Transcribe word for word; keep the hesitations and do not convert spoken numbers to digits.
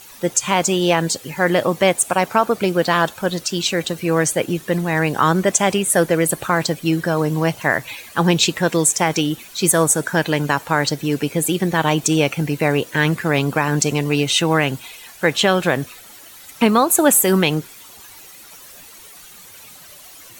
the teddy and her little bits, but I probably would add, put a t-shirt of yours that you've been wearing on the teddy, so there is a part of you going with her. And when she cuddles Teddy, she's also cuddling that part of you, because even that idea can be very anchoring, grounding and reassuring for children. I'm also assuming